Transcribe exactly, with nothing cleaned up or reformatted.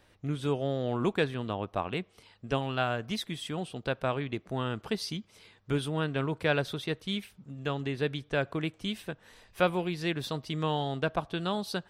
Nous aurons l'occasion d'en reparler. Dans la discussion sont apparus des points précis. Besoin d'un local associatif dans des habitats collectifs, favoriser le sentiment d'appartenance,